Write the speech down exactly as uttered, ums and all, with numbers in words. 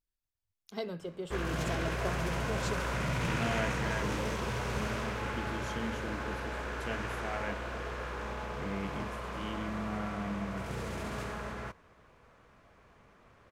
E non ti è piaciuto iniziare al cambio? No, è che il senso di questo, cioè di fare eh, il film